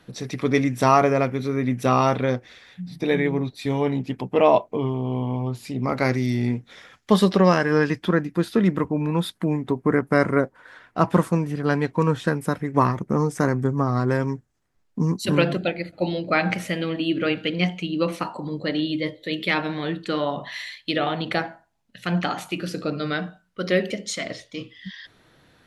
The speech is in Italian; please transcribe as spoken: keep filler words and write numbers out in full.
Cioè, tipo degli zar, della caduta degli zar, tutte le rivoluzioni, tipo, però, eh, sì, magari posso trovare la lettura di questo libro come uno spunto pure per approfondire la mia conoscenza al riguardo, non sarebbe male. Mm, mm. Soprattutto perché comunque, anche essendo un libro impegnativo, fa comunque ridere, detto in chiave molto ironica. È fantastico, secondo me. Potrebbe piacerti.